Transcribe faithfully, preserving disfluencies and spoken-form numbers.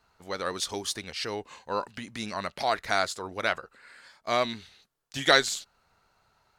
whether I was hosting a show or be, being on a podcast or whatever. Um, do you guys